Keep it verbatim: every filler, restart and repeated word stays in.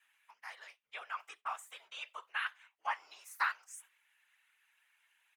ได้เลยเดี๋ยวน้องติดต่อซินดี้ปุ๊บนะวันนี้สั่ง